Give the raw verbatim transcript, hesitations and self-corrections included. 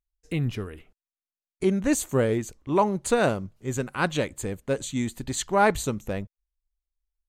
injury. In this phrase, long-term is an adjective that's used to describe something